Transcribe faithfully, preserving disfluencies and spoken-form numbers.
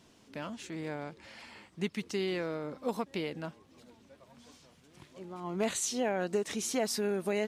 Je suis euh, députée euh, européenne. Eh ben, merci euh, d'être ici à ce voyage.